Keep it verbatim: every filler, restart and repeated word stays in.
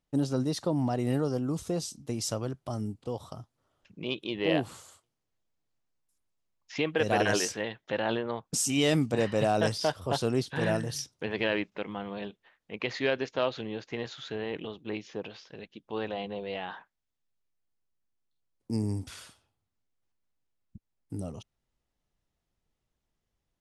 Tienes del disco Marinero de Luces de Isabel Pantoja. Ni idea. Uf, Siempre Perales, Perales. ¿eh? Perales no. Siempre Perales. José Luis Perales. Pensé que era Víctor Manuel. ¿En qué ciudad de Estados Unidos tiene su sede los Blazers, el equipo de la N B A? Mm, pf, no lo sé.